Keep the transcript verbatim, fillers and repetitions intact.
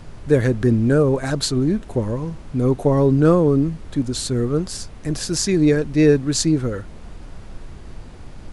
There had been no absolute quarrel, no quarrel known to the servants, and Cecilia did receive her.